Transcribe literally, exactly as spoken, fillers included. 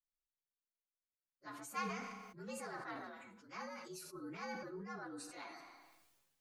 La façana, només a la part de la cantonada, és coronada per una balustrada.